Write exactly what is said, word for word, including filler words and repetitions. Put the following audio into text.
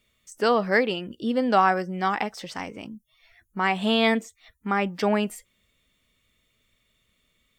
still hurting even though I was not exercising. My hands, my joints.